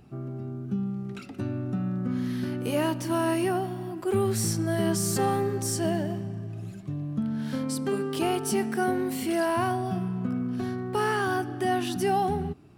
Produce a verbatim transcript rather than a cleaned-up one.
Я твое грустное солнце с букетиком фиалок под дождем.